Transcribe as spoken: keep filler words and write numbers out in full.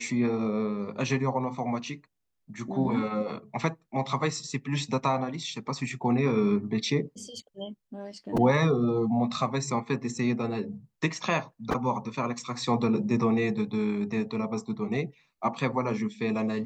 je suis euh, ingénieur en informatique. Du coup, Mhm. euh, en fait, mon travail, c'est c'est plus data analyst. Je sais pas si tu connais euh, le métier. Si, je connais. Ouais, ouais, je connais. Ouais, euh, mon travail, c'est en fait d'essayer d'ana- d'extraire, d'abord, de faire l'extraction de, la- des données de, de, de, de la base de données. Après, voilà, je fais l'analyse